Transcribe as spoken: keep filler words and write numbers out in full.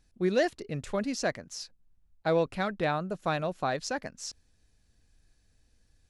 We lift in twenty seconds. I will count down the final five seconds.